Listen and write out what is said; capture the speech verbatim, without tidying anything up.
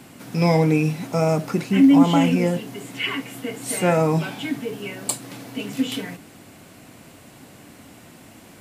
normally uh, put heat on my hair. So, thanks for sharing.